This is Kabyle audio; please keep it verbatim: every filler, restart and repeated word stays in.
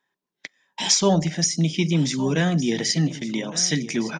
Ḥṣu d ifassen-ik i d imezwura i d-yersen fell-i, sel-d lewḥuc.